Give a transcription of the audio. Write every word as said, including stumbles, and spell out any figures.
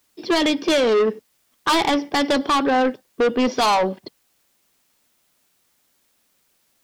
twenty-two. I expect the problem will be solved.